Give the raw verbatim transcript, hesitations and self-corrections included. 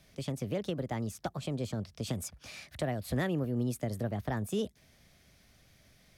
tysięcy, w Wielkiej Brytanii sto osiemdziesiąt tysięcy. Wczoraj o tsunami mówił minister zdrowia Francji.